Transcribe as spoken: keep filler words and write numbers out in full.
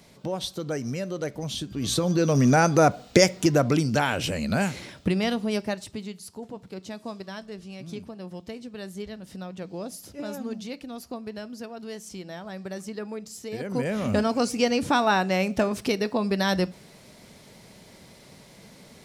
Proposta da emenda da Constituição denominada P E C da blindagem, né? Primeiro, Rui, eu quero te pedir desculpa, porque eu tinha combinado de vir aqui hum. quando eu voltei de Brasília, no final de agosto, é. mas no dia que nós combinamos, eu adoeci, né? Lá em Brasília, muito seco, é mesmo? Eu não conseguia nem falar, né? Então, eu fiquei de combinado.